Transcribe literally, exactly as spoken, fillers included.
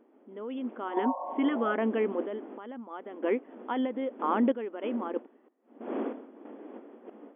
நோயின் காலம் சில வாரங்கள் முதல் பல மாதங்கள் அல்லது ஆண்டுகள் வரை மாறும்.